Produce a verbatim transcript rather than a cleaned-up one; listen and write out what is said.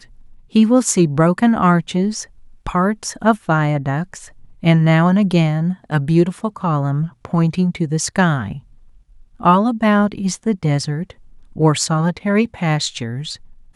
he will see broken arches, parts of viaducts, and now and again a beautiful column pointing to the sky. All about is the desert, or solitary pastures,